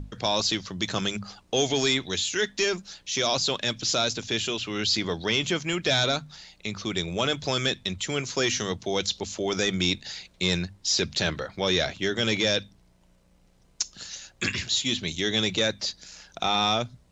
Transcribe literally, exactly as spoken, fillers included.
policy from becoming overly restrictive. She also emphasized officials will receive a range of new data, including one employment and two inflation reports before they meet in September. Well, yeah, you're going to get, excuse me, you're going to get uh,